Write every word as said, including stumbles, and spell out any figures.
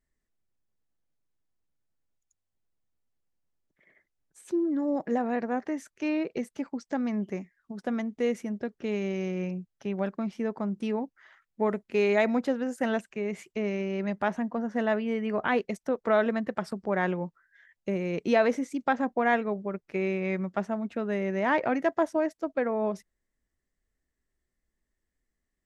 Sí, no, la verdad es que es que justamente, justamente siento que, que igual coincido contigo, porque hay muchas veces en las que es- eh, me pasan cosas en la vida y digo, ay, esto probablemente pasó por algo. Eh, y a veces sí pasa por algo, porque me pasa mucho de, de, ay, ahorita pasó esto, pero